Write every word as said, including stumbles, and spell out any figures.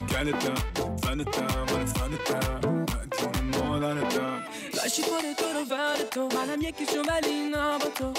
Canada, Vanita, Vanita, Lasci fuori il tuo Veneto, ma la mia che ci vali in abito.